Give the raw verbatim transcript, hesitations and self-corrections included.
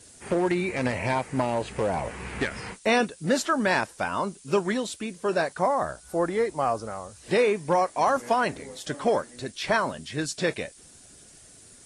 forty and a half miles per hour. Yes. And Mister Math found the real speed for that car. forty-eight miles an hour. Dave brought our findings to court to challenge his ticket.